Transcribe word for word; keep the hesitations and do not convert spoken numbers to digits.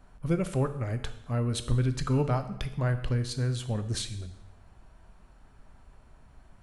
Within a fortnight, I was permitted to go about and take my place as one of the seamen.